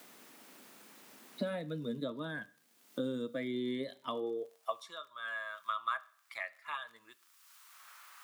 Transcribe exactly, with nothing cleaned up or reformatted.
ใช่มันเหมือนกับว่าเออไปเอาเอาเชือกมามามัดแขนข้างนึงหรือ